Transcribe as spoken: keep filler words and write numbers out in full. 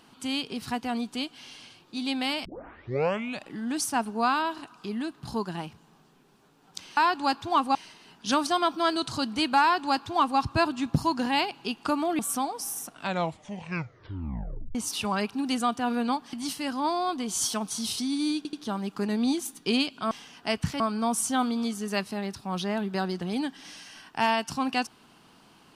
et fraternité. Il aimait le savoir et le progrès. Ah, doit-on avoir... J'en viens maintenant à notre débat. Doit-on avoir peur du progrès et comment le sens? Alors, pour question avec nous des intervenants différents, des scientifiques, un économiste et un, un ancien ministre des Affaires étrangères, Hubert Védrine. À trente-quatre